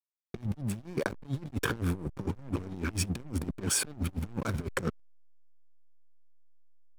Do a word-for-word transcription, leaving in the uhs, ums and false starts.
dédié à payer les travaux pour rendre les résidences des personnes vivant avec eux.